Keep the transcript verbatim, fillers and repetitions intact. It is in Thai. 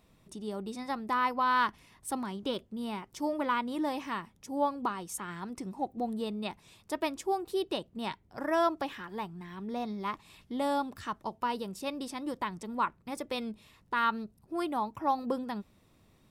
ทีเดียวดิฉันจำได้ว่าสมัยเด็กเนี่ยช่วงเวลานี้เลยค่ะช่วงบ่ายสามถึงหกโมงเย็นเนี่ยจะเป็นช่วงที่เด็กเนี่ยเริ่มไปหาแหล่งน้ำเล่นและเริ่มขับออกไปอย่างเช่นดิฉันอยู่ต่างจังหวัดน่าจะเป็นตามห้วยหนองคลองบึงต่าง